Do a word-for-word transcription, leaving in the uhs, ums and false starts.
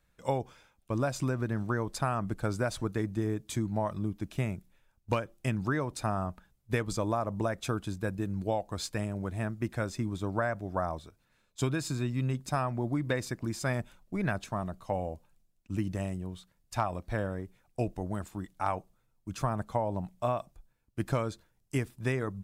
Oh, but let's live it in real time, because that's what they did to Martin Luther King. But in real time, there was a lot of black churches that didn't walk or stand with him because he was a rabble rouser. So this is a unique time where we basically saying we're not trying to call Lee Daniels, Tyler Perry, Oprah Winfrey out. We're trying to call them up, because if they are